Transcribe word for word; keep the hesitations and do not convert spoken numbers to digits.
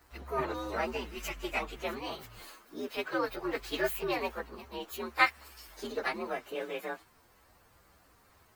백호원이 완전히 밀착되지 않기 때문에 이 벨크로가 조금 더 길었으면 했거든요. 네, 지금 딱 길이가 맞는 것 같아요. 그래서